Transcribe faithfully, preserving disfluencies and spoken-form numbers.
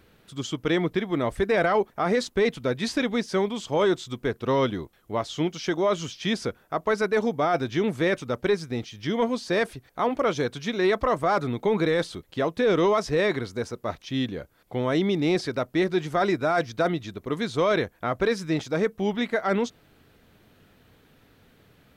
do Supremo Tribunal Federal a respeito da distribuição dos royalties do petróleo. O assunto chegou à Justiça após a derrubada de um veto da presidente Dilma Rousseff a um projeto de lei aprovado no Congresso, que alterou as regras dessa partilha. Com a iminência da perda de validade da medida provisória, a presidente da República anunciou